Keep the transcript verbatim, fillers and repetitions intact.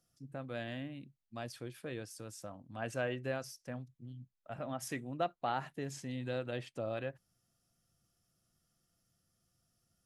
também, mas foi feio a situação. Mas aí tem a- tem um- um- uma segunda parte, assim, da, da história.